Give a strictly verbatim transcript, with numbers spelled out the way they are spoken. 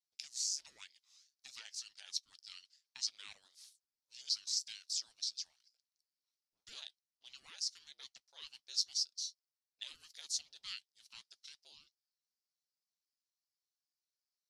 of selling a vaccine passport, though, as a matter of using state services or anything. But when you're asking me about the private businesses, now we've got some debate. You've got the people